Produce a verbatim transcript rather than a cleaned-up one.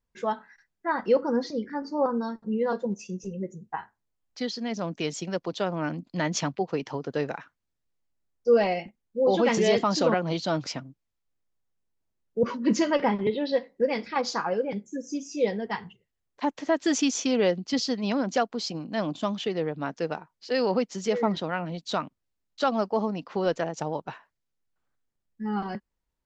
说，那有可能是你看错了呢？你遇到这种情景，你会怎么办？就是那种典型的不撞南南墙不回头的，对吧？对，我我会直接就感觉放手让他去撞墙。我我真的感觉就是有点太傻了，有点自欺欺人的感觉。他他他自欺欺人，就是你永远叫不醒那种装睡的人嘛，对吧？所以我会直接放手让他去撞，撞了过后你哭了再来找我吧。啊，